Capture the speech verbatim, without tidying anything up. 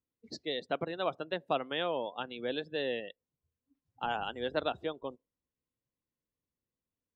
es que está perdiendo bastante en farmeo a niveles de a, a niveles de relación con